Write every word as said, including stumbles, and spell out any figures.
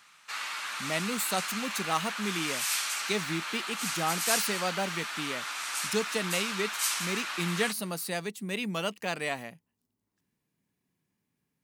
ਮੈਨੂੰ ਸੱਚਮੁੱਚ ਰਾਹਤ ਮਿਲੀ ਹੈ ਕਿ ਵੀ ਪੀ ਇੱਕ ਜਾਣਕਾਰ ਸੇਵਾਦਾਰ ਵਿਅਕਤੀ ਹੈ ਜੋ ਚੇਨਈ ਵਿੱਚ ਮੇਰੀ ਇੰਜਣ ਸਮੱਸਿਆ ਵਿੱਚ ਮੇਰੀ ਮਦਦ ਕਰ ਰਿਹਾ ਹੈ।